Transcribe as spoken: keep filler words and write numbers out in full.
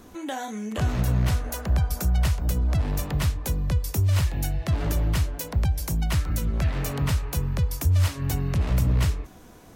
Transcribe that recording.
Dum dum.